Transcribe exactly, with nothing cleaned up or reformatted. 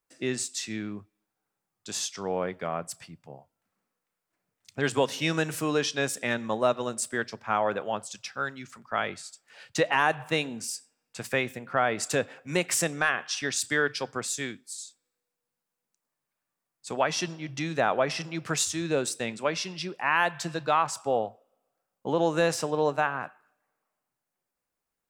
is to destroy God's people. There's both human foolishness and malevolent spiritual power that wants to turn you from Christ, to add things to faith in Christ, to mix and match your spiritual pursuits. So why shouldn't you do that? Why shouldn't you pursue those things? Why shouldn't you add to the gospel a little of this, a little of that?